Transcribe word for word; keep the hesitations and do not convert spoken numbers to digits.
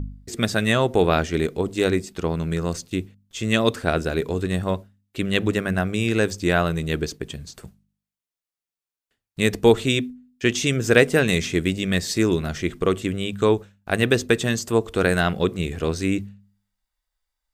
sme sa neopovážili oddialiť trónu milosti, či neodchádzali od neho, kým nebudeme na míle vzdialení nebezpečenstvu. Niet pochýb, že čím zreteľnejšie vidíme silu našich protivníkov a nebezpečenstvo, ktoré nám od nich hrozí,